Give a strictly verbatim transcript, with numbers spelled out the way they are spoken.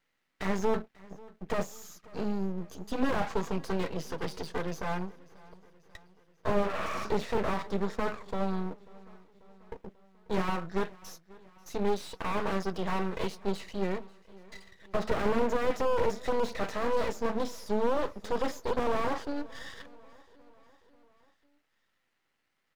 Also, das, hm, die Müllabfuhr funktioniert nicht so richtig, würde ich sagen. Und ich finde auch, die Bevölkerung, ja, wird ziemlich arm, also die haben echt nicht viel. Auf der anderen Seite ist, finde ich, Catania ist noch nicht so touristenüberlaufen.